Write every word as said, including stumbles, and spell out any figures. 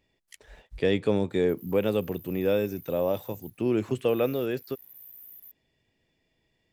que hay como que buenas oportunidades de trabajo a futuro. Y justo hablando de esto,